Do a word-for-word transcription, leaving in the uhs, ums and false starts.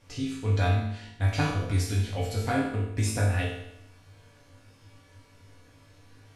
tief und dann, na klar, probierst du nicht aufzufallen und bist dann halt